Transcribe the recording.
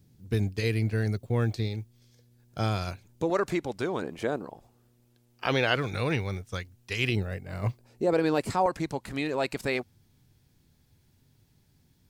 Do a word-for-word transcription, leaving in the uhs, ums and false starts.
been dating during the quarantine. Uh, but what are people doing in general? I mean, I don't know anyone that's like dating right now. Yeah, but I mean, like, how are people communicating? Like, if they